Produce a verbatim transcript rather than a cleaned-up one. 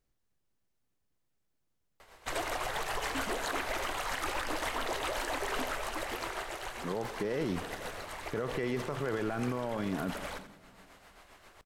Ok. Creo que ahí estás revelando